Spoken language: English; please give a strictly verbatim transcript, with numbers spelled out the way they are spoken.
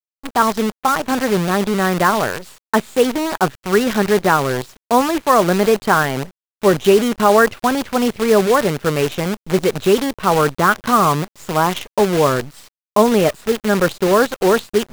one thousand five hundred ninety-nine dollars, a saving of three hundred dollars, only for a limited time. For J D Power twenty twenty-three award information, visit j d power dot com slash awards. Only at Sleep Number stores or Sleep